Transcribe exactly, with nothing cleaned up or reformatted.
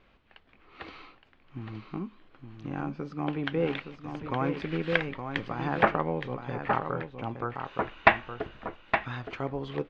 Mm-hmm. Yeah, this is gonna be big. This is gonna be going big. to be big. Going if to I have big. troubles, okay, proper jumper. Jumper. If I have troubles with